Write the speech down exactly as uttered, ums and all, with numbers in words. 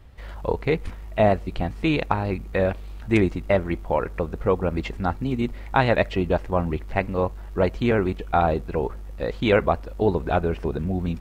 Okay, as you can see, I uh, deleted every part of the program which is not needed. I have actually just one rectangle right here which I draw uh, here, but all of the others, so the moving